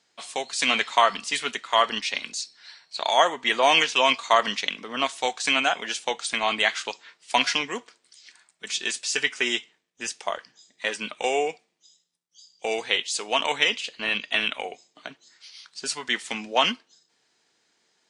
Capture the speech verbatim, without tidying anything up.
focusing on the carbons. These were the carbon chains. So R would be a longest long carbon chain, but we're not focusing on that. We're just focusing on the actual functional group, which is specifically this part. It has an O, OH. So one OH and then and an O. Right? So this would be from one